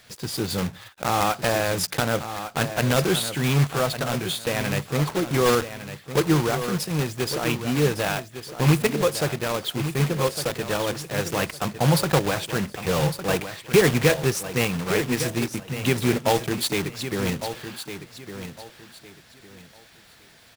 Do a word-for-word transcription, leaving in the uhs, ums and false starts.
mysticism uh, as kind of an, another stream for us to understand. And I think what you're what you're referencing is this idea that when we think about psychedelics, we think about psychedelics as like um, almost like a Western pill. Like, here, you get this thing, right? This is the, it gives you an altered state experience.